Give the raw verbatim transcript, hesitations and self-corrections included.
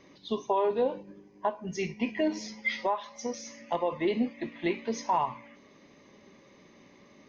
zufolge hatten sie dickes, schwarzes, aber wenig gepflegtes Haar.